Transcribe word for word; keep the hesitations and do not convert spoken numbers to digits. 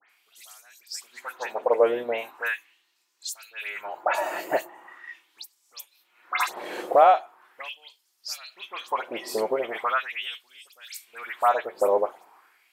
Settimane, anche se così facendo probabilmente spanderemo tutto. Qua dopo sarà tutto sportissimo, quindi ricordate che viene pulito, devo rifare questa roba.